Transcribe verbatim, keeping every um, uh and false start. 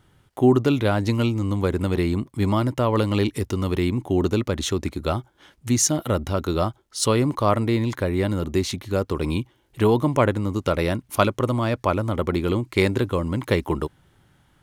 കൂടുതൽ രാജ്യങ്ങളിൽ നിന്നും വരുന്നവരെയും വിമാനത്താവളങ്ങളിൽ എത്തുന്നവരെയും കൂടുതൽ പരിശോധിക്കുക, വിസ റദ്ദാക്കുക, സ്വയം ക്വാറന്റൈനിൽ കഴിയാൻ നിർദ്ദേശിക്കുക തുടങ്ങി രോഗം പടരുന്നത് തടയാൻ ഫലപ്രദമായ പല നടപടികളും കേന്ദ്ര ഗവണ്മെന്റ് കൈക്കൊണ്ടു.